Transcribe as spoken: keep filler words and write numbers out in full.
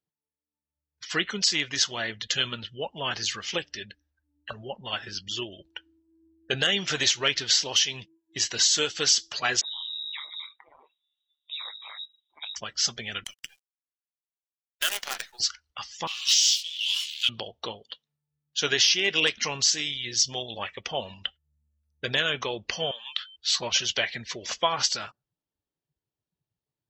The frequency of this wave determines what light is reflected and what light is absorbed. The name for this rate of sloshing is the surface plasma. It's like something out of nanoparticles are far than bulk gold. So the shared electron sea is more like a pond. The nanogold pond sloshes back and forth faster